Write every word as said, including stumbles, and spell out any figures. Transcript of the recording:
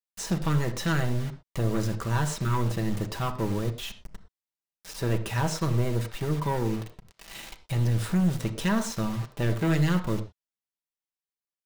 Once upon a time, there was a glass mountain at the top of which stood a castle made of pure gold, and in front of the castle there grew an apple